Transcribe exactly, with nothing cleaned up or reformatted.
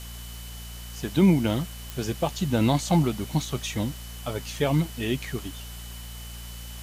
Ces deux moulins faisaient partie d'un ensemble de constructions avec ferme et écurie.